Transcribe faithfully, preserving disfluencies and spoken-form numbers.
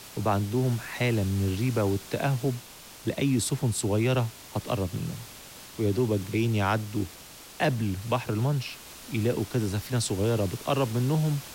وبقى عندهم حالة من الريبة والتأهب لأي سفن صغيرة هتقرب منهم، ويدوبك جايين يعدوا قبل بحر المانش يلاقوا كذا سفينة صغيرة بتقرب منهم